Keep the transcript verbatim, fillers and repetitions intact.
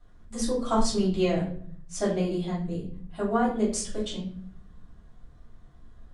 "This will cost me dear," said Lady Henry, her white lips twitching.